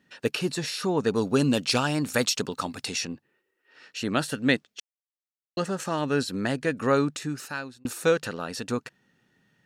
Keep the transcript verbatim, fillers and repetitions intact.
The kids are sure they will win the giant vegetable competition. She must admit, of her father's Mega Grow two thousand fertilizer took